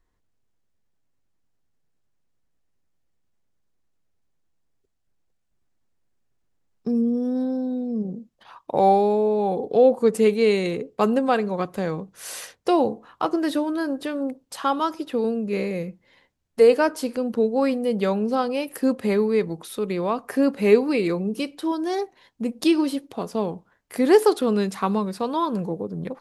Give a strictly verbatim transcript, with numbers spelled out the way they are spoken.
음, 어, 어, 그거 되게 맞는 말인 것 같아요. 또, 아, 근데 저는 좀 자막이 좋은 게 내가 지금 보고 있는 영상의 그 배우의 목소리와 그 배우의 연기 톤을 느끼고 싶어서 그래서 저는 자막을 선호하는 거거든요.